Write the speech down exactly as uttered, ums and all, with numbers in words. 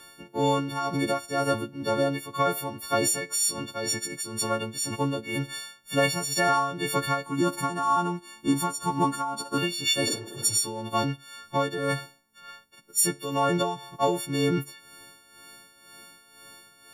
und haben gedacht, ja, da würden da werden die Verkäufe um drei Komma sechs und drei Komma sechs x und so weiter ein bisschen runtergehen. Vielleicht hat sich der A M D verkalkuliert, keine Ahnung. Jedenfalls kommt man gerade richtig schlecht an die Prozessoren ran. Heute siebter neunter aufnehmen.